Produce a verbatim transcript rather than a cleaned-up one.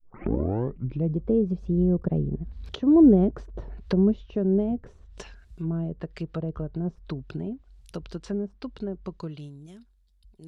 для дітей зі всієї України. Чому Next? Тому що Next має такий переклад наступний, тобто це наступне покоління.